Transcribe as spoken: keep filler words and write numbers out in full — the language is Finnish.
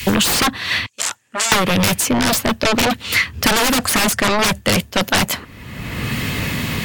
kunnossa ja löydän etsinnän sitä tovia. Tuolla lopuksi äsken luettelit, tota, että